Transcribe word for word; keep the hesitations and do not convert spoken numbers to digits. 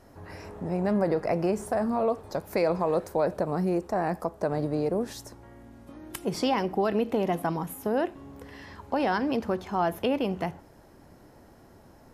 Még nem vagyok egészen halott, csak fél halott voltam a héten, elkaptam egy vírust. És ilyenkor mit érez a masszőr? Olyan, minthogyha az érintett